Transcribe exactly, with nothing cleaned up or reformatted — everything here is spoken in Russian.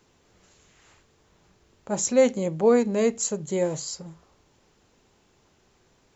последний бой нейта диаса